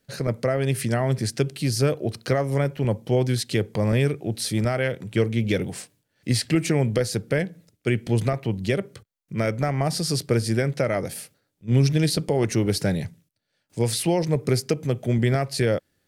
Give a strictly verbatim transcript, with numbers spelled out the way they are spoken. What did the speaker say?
направени финалните стъпки за открадването на Пловдивския панаир от свинаря Георги Гергов. Изключен от БСП, припознат от ГЕРБ, на една маса с президента Радев. Нужни ли са повече обяснения? В сложна престъпна комбинация